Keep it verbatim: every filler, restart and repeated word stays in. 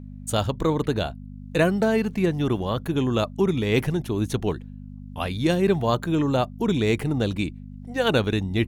സഹപ്രവർത്തക രണ്ടായിരത്തി അഞ്ഞൂറ് വാക്കുകളുള്ള ഒരു ലേഖനം ചോദിച്ചപ്പോൾ അയ്യായിരം വാക്കുകളുള്ള ഒരു ലേഖനം നൽകി ഞാൻ അവരെ ഞെട്ടിച്ചു.